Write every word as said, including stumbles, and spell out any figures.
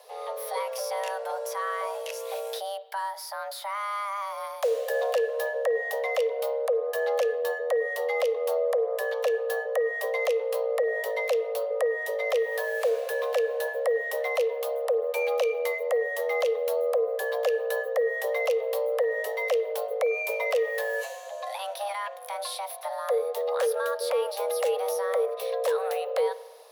Flexible ties keep us on track. Link it up, then shift the line. One small change, it's redesign. Don't rebuild.